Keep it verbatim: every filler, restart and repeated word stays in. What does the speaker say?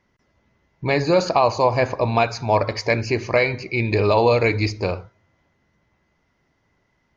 Mezzos also have a much more extensive range in the lower register.